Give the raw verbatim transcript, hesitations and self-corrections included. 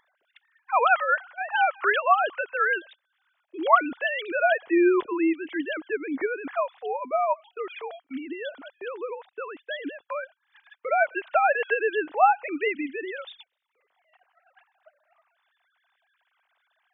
However, I have realized that there is one thing that I do believe is redemptive and good and helpful about social media, and I feel a little silly saying it, but, but I've decided that it is laughing baby videos.